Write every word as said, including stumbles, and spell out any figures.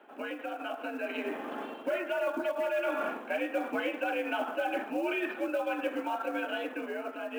పోయినసారి నష్టం జరిగింది. పోయినసారి ఒప్పుకోలేను, కనీసం పోయినసారి నష్టాన్ని పూరించుకుందామని చెప్పి మాత్రమే రైతు వ్యవసాయం